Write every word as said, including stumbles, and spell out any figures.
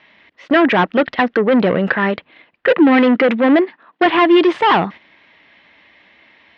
Snowdrop looked out the window and cried, "Good morning, good woman. What have you to sell?"